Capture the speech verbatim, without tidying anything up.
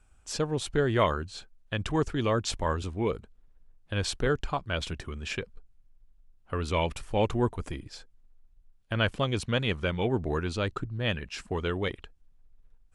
several spare yards, and two or three large spars of wood, and a spare topmast or two in the ship. I resolved to fall to work with these, and I flung as many of them overboard as I could manage for their weight.